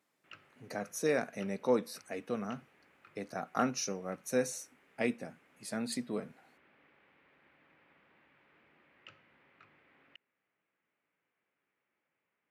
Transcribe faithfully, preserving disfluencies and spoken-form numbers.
Gartzea Enekoitz aitona eta Antso Gartzez aita izan zituen.